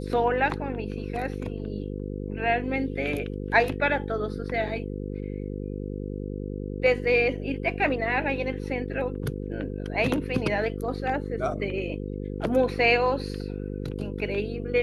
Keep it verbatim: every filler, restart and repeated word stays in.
sola con mis hijas y realmente hay para todos, o sea, hay desde irte a caminar ahí en el centro, hay infinidad de cosas, claro. este, museos increíbles,